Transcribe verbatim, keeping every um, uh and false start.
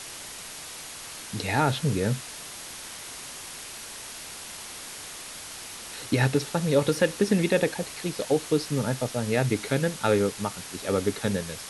Ja, schon, gell? Ja, das frage ich mich auch. Das ist halt ein bisschen wieder der Kalte Krieg, so aufrüsten und einfach sagen, ja, wir können, aber wir machen es nicht, aber wir können es.